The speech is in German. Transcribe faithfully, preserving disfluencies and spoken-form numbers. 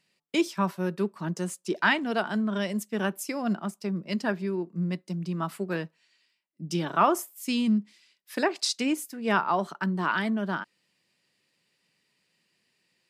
Ich hoffe, du konntest die ein oder andere Inspiration aus dem Interview mit dem Dima Vogel dir rausziehen. Vielleicht stehst du ja auch an der einen oder